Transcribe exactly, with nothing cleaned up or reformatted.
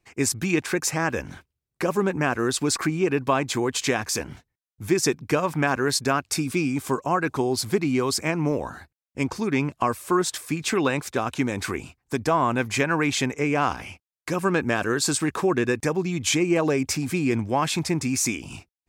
is Beatrix Haddon. Government Matters was created by George Jackson. Visit gov matters dot t v for articles, videos, and more, including our first feature-length documentary, The Dawn of Generation A I. Government Matters is recorded at W J L A T V in Washington, D C